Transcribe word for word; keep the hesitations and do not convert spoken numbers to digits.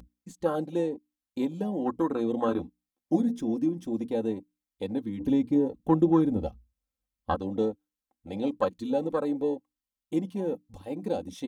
സ്റ്റാൻഡിലെ എല്ലാ ഓട്ടോ ഡ്രൈവർമാരും ഒരു ചോദ്യവും ചോദിക്കാതെ എന്നെ വീട്ടിലേക്ക് കൊണ്ടുപോയിരുന്നതാ. അതുകൊണ്ട് നിങ്ങൾ പറ്റില്ല എന്ന് പറയുമ്പോ എനിക്ക് ഭയങ്കര അതിശയം.